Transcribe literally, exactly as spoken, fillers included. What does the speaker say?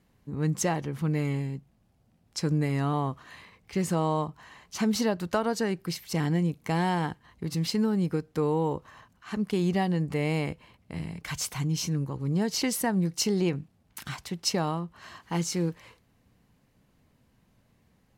문자를 보내줬네요. 그래서 잠시라도 떨어져 있고 싶지 않으니까 요즘 신혼이고 또 함께 일하는데 같이 다니시는 거군요. 칠삼육칠 님. 아, 좋죠. 아주